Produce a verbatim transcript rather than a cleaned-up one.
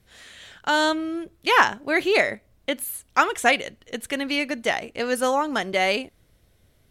Um, yeah, we're here. It's, I'm excited. It's going to be a good day. It was a long Monday.